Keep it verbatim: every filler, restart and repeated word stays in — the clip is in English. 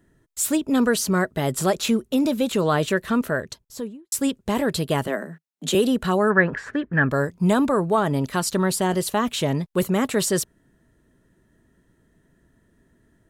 Sleep Number Smart Beds let you individualize your comfort so you sleep better together. J D Power ranks Sleep Number number one in customer satisfaction with mattresses.